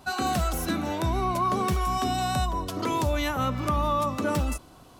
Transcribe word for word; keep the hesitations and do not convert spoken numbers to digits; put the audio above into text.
آسمون رو روی ابرار